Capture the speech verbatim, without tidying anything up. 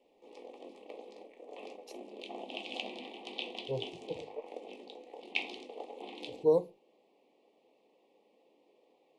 Pourquoi?